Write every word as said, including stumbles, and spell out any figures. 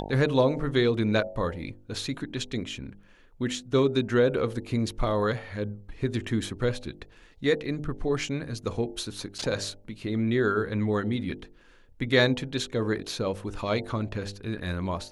There had long prevailed in that party a secret distinction, which, though the dread of the king's power had hitherto suppressed it, yet in proportion as the hopes of success became nearer and more immediate, began to discover itself with high contest and animosity.